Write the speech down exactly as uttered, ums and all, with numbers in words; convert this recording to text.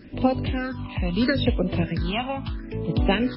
Podcast für Leadership und Karriere mit sanften